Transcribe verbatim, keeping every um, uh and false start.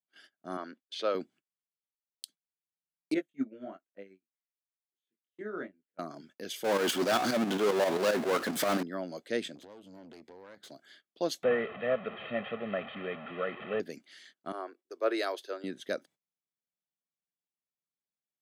Um, so if you want a secure income, as far as without having to do a lot of legwork and finding your own locations, Lowe's and Home Depot are excellent. Plus, they, they have the potential to make you a great living. Um, the buddy I was telling you that's got